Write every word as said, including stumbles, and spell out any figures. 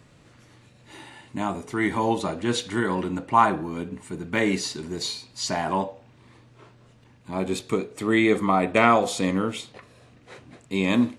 Now the three holes I've just drilled in the plywood for the base of this saddle, I just put three of my dowel centers in,